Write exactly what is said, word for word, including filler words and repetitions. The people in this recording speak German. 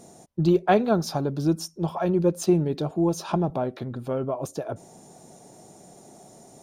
Die Eingangshalle besitzt noch ein über zehn Meter hohes Hammerbalkengewölbe aus der Ep